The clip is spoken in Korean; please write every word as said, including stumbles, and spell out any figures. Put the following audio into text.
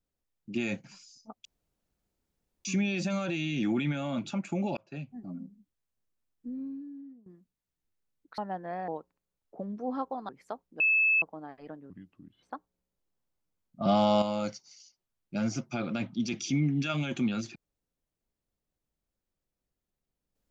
이게 음. 취미 생활이 요리면 참 좋은 것 같아. 음. 나는. 음. 그러면은 뭐 공부하거나 있어? 하거나 이런 요리도 있어? 아, 연습하고, 난 이제 김장을 좀 연습해.